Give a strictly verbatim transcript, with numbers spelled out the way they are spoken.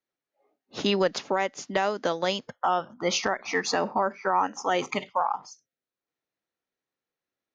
He would spread snow the length of the structure so horse-drawn sleighs could cross.